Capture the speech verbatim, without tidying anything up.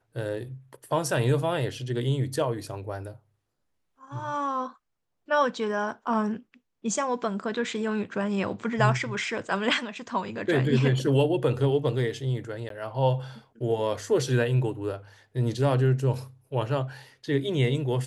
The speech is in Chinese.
呃，方向研究方向也是这个英语教育相关的。嗯哦，那我觉得，嗯，你像我本科就是英语专业，我不知道是不嗯，是咱们两个是同一个专业。对对对，是我我本科我本科也是英语专业，然后我硕士就在英国读的。你知道，就是这种网上这个一年英国